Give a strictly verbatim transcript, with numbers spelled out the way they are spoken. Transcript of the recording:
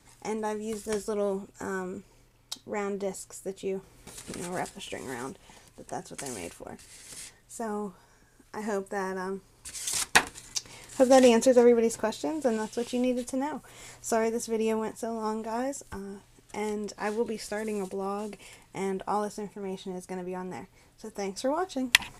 And I've used those little um, round discs that you, you know, wrap the string around, that that's what they're made for. So I hope that um, hope that answers everybody's questions, and that's what you needed to know. Sorry this video went so long, guys, uh, and I will be starting a blog, and all this information is going to be on there. So thanks for watching.